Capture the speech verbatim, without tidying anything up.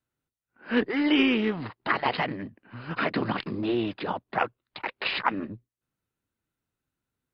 Leave, Paladin! I do not need your protection.